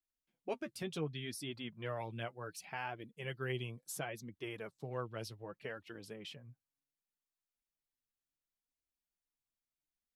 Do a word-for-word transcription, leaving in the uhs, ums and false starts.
What potential do you see deep neural networks have in integrating seismic data for reservoir characterization?